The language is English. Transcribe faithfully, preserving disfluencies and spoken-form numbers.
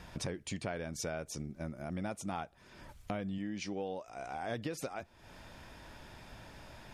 t- two tight end sets, and, and I mean that's not unusual. I, I guess that I,